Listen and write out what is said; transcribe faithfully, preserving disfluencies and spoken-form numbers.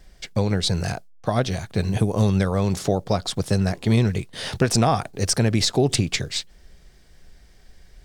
owners in that project and who own their own fourplex within that community. But it's not. It's going to be school teachers.